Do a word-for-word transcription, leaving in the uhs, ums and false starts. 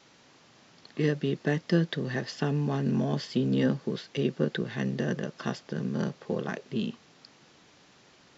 it'll be better to have someone more senior who's able to handle the customer politely